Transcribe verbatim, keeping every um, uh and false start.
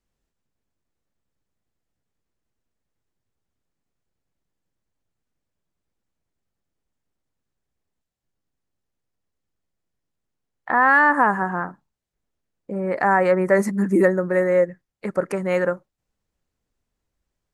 Ajá, ajá, ajá. Eh, ay, a mí también se me olvidó el nombre de él. Es porque es negro.